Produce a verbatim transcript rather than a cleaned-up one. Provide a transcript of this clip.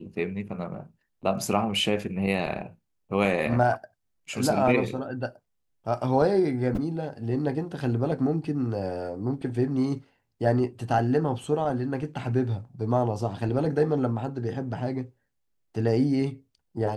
فاهمني؟ فانا ما... لا بصراحه مش شايف ان هي هوايه يعني، ما مش لا انا مسليه. بصراحه ده هوايه جميله، لانك انت خلي بالك ممكن آه، ممكن فهمني ايه، يعني تتعلمها بسرعه لانك انت حاببها. بمعنى صح، خلي بالك دايما لما حد بيحب حاجه تلاقيه ايه، يعني